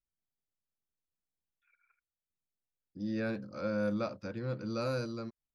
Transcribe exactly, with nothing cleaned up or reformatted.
يعني آه لا تقريبا لا لا.